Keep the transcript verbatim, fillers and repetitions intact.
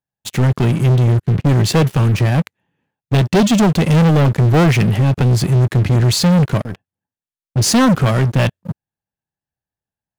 directly into your computer's headphone jack, that digital to analog conversion happens in the computer sound card. A sound card that